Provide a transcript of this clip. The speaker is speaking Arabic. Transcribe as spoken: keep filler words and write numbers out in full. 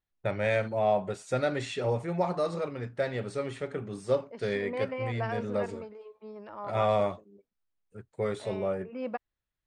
تمام. اه بس انا مش، هو فيهم واحدة اصغر من التانية بس انا مش فاكر بالظبط آه، الشمال كانت هي اللي مين اللي اصغر من اصغر. اليمين، اه، اه. الشمال. كويس آه والله. ليه بقى؟